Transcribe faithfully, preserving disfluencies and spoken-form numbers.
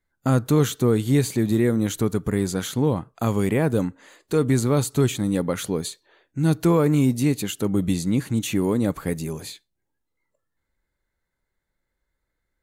А то, что если в деревне что-то произошло, а вы рядом, то без вас точно не обошлось. На то они и дети, чтобы без них ничего не обходилось.